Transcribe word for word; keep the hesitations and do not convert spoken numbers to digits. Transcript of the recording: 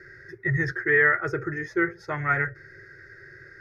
in his career as a producer-songwriter.